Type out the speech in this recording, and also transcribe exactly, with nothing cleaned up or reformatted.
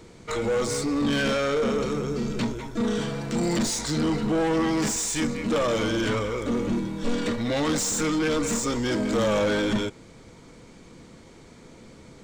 Во сне пусть любовь седая мой след заметает.